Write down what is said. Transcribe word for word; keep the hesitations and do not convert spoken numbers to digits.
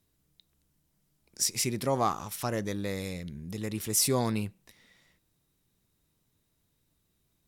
si, si ritrova a fare delle, delle riflessioni